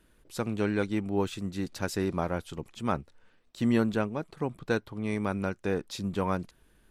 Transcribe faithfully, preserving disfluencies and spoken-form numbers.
협상 전략이 무엇인지 자세히 말할 순 없지만 김 위원장과 트럼프 대통령이 만날 때 진정한